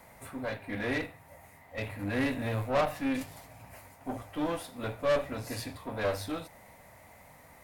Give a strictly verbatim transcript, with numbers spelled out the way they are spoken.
Fut acculé, éculé, le roi fut pour tous le peuple qui se trouvait à Suse.